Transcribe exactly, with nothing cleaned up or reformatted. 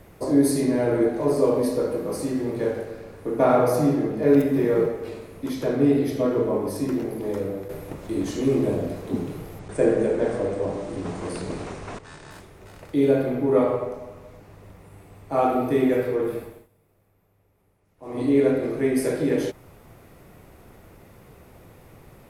Az ő színe előtt azzal biztatjuk a szívünket, hogy bár a szívünk elítél, Isten mégis nagyobb a mi szívünknél, és mindent tud. Szerinted meghagyva imádkozzunk. Életünk Ura, áldunk Téged, hogy a mi életünk része kiesik.